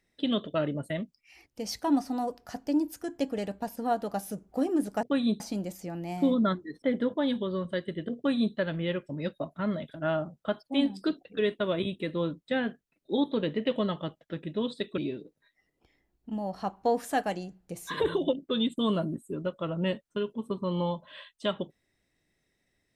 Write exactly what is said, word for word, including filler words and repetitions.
機能とかありません？で、しかもその勝手に作ってくれるパスワードがすっごい難しいんですよね。そうなんです。で、どこに保存されてて、どこに行ったら見れるかもよくわかんないから、勝手に作ってくれたはいいけど、じゃあ、オートで出てこなかった時どうしてくれる？もう八方塞がりですよね。本当にそうなんですよ。だからね、それこそその、じゃあ